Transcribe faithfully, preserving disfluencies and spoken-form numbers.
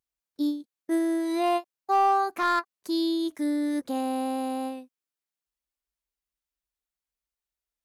い、上、とか、きくけ。